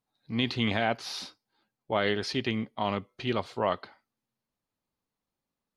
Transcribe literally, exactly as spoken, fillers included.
knitting hats while sitting on a pile of rock.